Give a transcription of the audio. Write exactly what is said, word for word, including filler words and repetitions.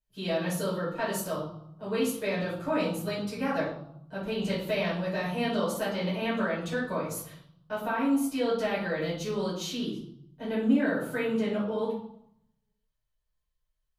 Key on a silver pedestal, a waistband of coins linked together, a painted fan with a handle set in amber and turquoise, a fine steel dagger in a jeweled sheath, and a mirror framed in old